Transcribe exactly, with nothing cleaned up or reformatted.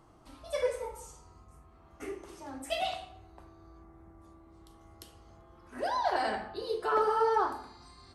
じゃあこっちタッチ。クッションつけて。グー、いい子。